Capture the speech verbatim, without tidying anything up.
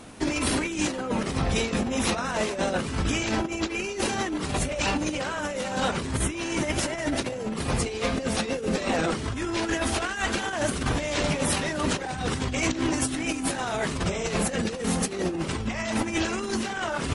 Give me freedom, give me fire, give me reason, take me higher. See the champion, take us feel down. Unify us, make us feel proud. In the streets our hands are lifting.